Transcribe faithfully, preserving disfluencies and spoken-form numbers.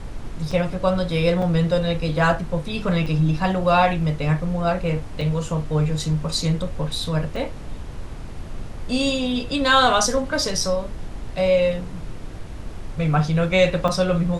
Dijeron que cuando llegue el momento en el que ya tipo fijo, en el que elija el lugar y me tenga que mudar, que tengo su apoyo cien por ciento por suerte. Y, y nada, va a ser un proceso. Eh, me imagino que te pasó lo mismo